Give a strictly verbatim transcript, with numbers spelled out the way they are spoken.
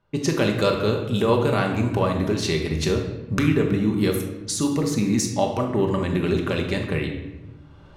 മികച്ച കളിക്കാർക്ക് ലോക റാങ്കിംഗ് പോയിന്റുകൾ ശേഖരിച്ച് B W F super series open ടൂർണമെന്റുകളിൽ കളിക്കാൻ കഴിയും.